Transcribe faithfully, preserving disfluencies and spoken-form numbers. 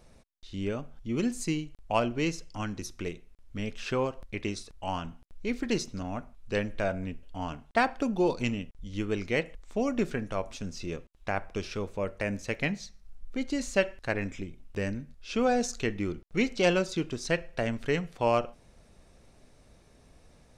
Here you will see always on display. Make sure it is on. If it is not, then turn it on. Tap to go in it. You will get four different options here. Tap to show for ten seconds, which is set currently. Then show as schedule, which allows you to set time frame for